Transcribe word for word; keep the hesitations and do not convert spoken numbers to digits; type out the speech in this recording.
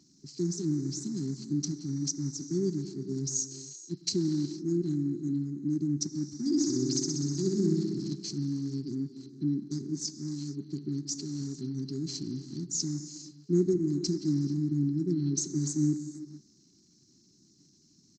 forcing yourself and taking responsibility for this up to floating and needing to be pleasers, so living in perfection mode, and, and that was why I would get an external validation, right? So maybe by taking it out on others isn't